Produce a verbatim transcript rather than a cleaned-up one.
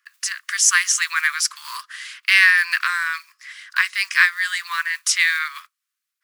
d- precisely when it was cool. And um, I think I really wanted to